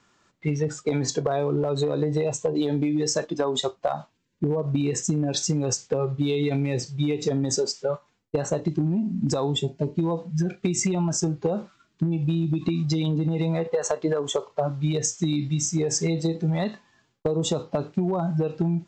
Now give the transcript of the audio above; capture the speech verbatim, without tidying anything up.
Physics, chemistry, biology वाले जे असतात M B B S साठी जाऊ शकता, किंवा बी एस सी नर्सिंग असतं, B A M S, B H M S असतं, त्यासाठी तुम्ही जाऊ शकता. किंवा जर पी सी एम असेल तर तुम्ही बी बी टी जे इंजिनिअरिंग आहे त्यासाठी जाऊ शकता. B S C, B C S हे जे तुम्ही आहेत करू शकता. किंवा जर तुम्ही